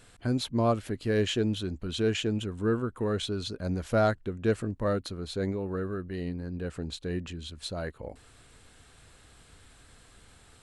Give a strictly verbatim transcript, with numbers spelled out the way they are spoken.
Hence modifications in positions of river courses and the fact of different parts of a single river being in different stages of cycle.